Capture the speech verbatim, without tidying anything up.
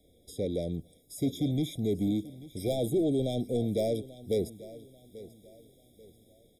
sellem, seçilmiş Nebi, razı olunan önder ve